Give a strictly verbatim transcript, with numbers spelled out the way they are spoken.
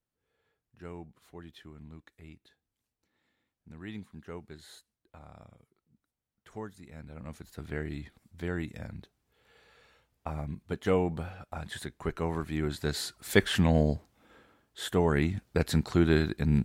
Job forty-two and Luke eight. And the reading from Job is uh, towards the end. I don't know if it's the very, very end. Um, but Job, uh, just a quick overview, is this fictional story that's included in